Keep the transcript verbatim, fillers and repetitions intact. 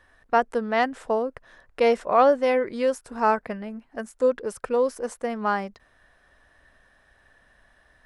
But the menfolk gave all their ears to hearkening, and stood as close as they might.